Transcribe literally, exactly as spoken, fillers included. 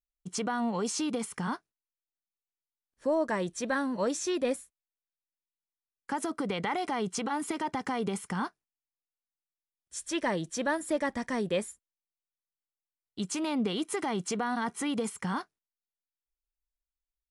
一番おいしいですか？フォーが一番おいしいです。家族で誰が一番背が高いですか？父が一番背が高いです。一年でいつが一番暑いですか？